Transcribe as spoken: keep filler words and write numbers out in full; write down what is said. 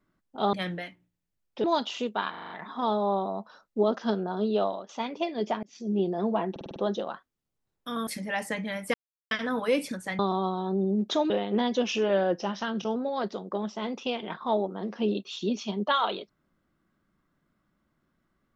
呃，天呗。周末去吧，然后我可能有三天的假期，你能玩多久啊？嗯，请下来三天的假，那我也请三天。嗯，周对，那就是加上周末，总共三天，然后我们可以提前到，也